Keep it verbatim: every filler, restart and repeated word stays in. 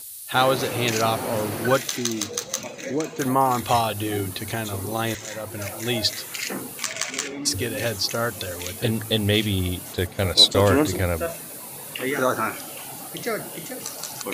How is it handed off, or what do what did Mom and Pa do to kind of line that up and at least let's get a head start there with it? And, and maybe to kind of start, to kind of...